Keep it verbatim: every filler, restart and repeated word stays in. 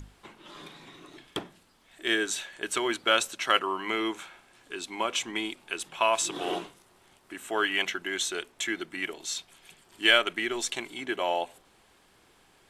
is it's always best to try to remove as much meat as possible before you introduce it to the beetles. Yeah, the beetles can eat it all,